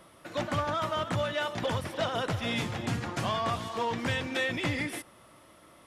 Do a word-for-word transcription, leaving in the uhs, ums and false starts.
Ko plava boja postati, ako mene nis